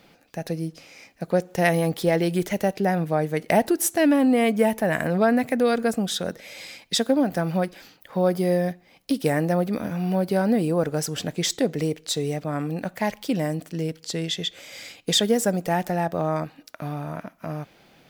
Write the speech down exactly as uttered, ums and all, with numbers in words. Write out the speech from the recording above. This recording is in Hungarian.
Tehát, hogy így, akkor te ilyen kielégíthetetlen vagy, vagy el tudsz te menni egyáltalán? Van neked orgazmusod? És akkor mondtam, hogy, hogy igen, de hogy, hogy a női orgazmusnak is több lépcsője van, akár kilenc lépcső is, és, és hogy ez, amit általában a, a, a